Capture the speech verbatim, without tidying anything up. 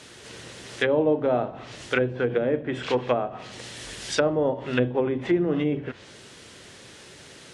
teologa, pred svega episkopa, samo nekolicinu njih